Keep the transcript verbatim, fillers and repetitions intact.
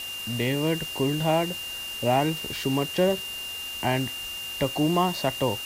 David Coulthard, Ralph Schumacher, and Takuma Sato.